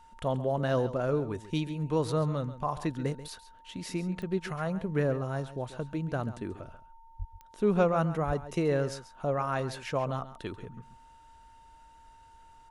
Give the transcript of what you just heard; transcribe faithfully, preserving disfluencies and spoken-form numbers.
On one elbow, with heaving bosom and parted lips, she seemed to be trying to realize what had been done to her. Through her undried tears, her eyes shone up to him.